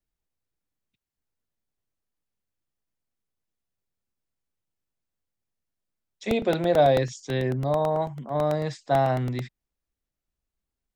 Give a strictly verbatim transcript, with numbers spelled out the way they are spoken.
Sí, pues mira, este, no, no es tan difícil.